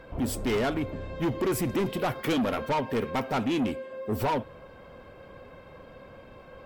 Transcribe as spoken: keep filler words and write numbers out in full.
P L, e o presidente da Câmara, Walter Batalini, o Walter